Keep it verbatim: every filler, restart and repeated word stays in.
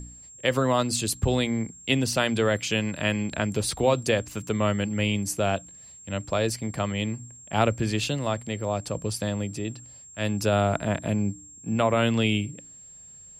everyone's just pulling in the same direction, and, and the squad depth at the moment means that, you know, players can come in out of position like Nikolai Topor-Stanley did, and uh, and not only